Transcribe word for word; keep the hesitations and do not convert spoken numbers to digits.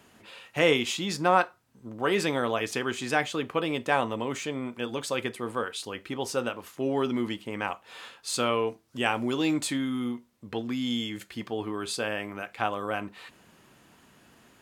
hey, she's not raising her lightsaber, she's actually putting it down. The motion, it looks like it's reversed. Like, people said that before the movie came out. So yeah, I'm willing to believe people who are saying that Kylo Ren